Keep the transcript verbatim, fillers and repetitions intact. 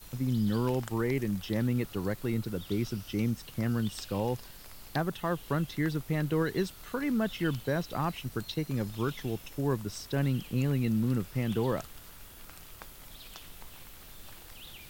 heavy neural braid and jamming it directly into the base of James Cameron's skull, Avatar Frontiers of Pandora is pretty much your best option for taking a virtual tour of the stunning alien moon of Pandora.